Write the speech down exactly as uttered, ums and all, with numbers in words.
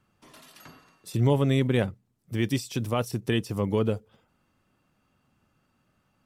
седьмого ноября две тысячи двадцать третьего года